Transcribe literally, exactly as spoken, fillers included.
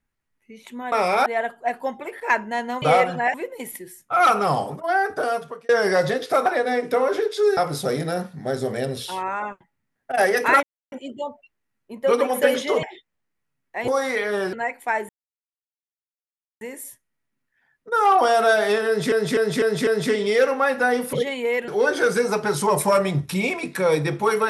Vixe, Maria, Mas, era, é complicado, né? Não dá, dinheiro, né? né, Vinícius? Ah, não, não é tanto, porque a gente tá na área, né? Então a gente sabe isso aí, né? Mais ou menos. Ah, É, e é claro, ah então, então todo tem que mundo tem ser que estudar. gerente, é, Foi, é, né, que faz isso? não, era, era engen- engen- engen- engenheiro, mas daí foi. Engenheiro. Hoje, às vezes, a pessoa forma em química e depois vai